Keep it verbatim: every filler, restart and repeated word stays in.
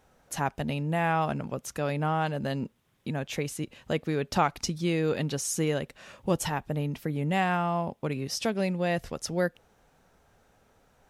what's happening now and what's going on. And then, you know, Tracy, like we would talk to you and just see like what's happening for you now. What are you struggling with? What's work?